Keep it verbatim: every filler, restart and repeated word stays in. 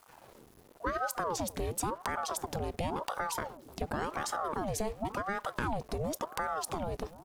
Vahvistamisesta ja tsemppaamisesta tulee pienempi osa, joka aikaisemmin oli se, mikä vaati älyttömästi ponnisteluita.